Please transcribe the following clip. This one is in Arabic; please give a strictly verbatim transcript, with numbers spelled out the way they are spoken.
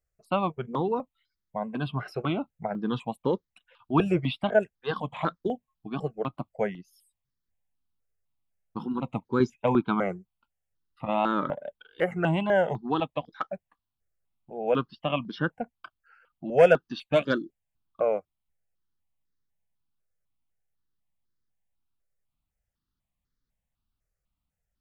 بسبب ان هو ما عندناش محسوبيه، ما عندناش واسطات، واللي بيشتغل بياخد حقه وبياخد مرتب كويس، بياخد مرتب كويس قوي كمان. فاحنا هنا ولا بتاخد حقك، ولا بتشتغل بشهادتك، ولا بتشتغل. اه.